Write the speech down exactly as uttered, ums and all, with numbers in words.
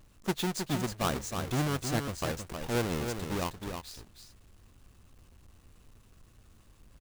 Kretinsky's advice, do not sacrifice the Polonaise to the octaves.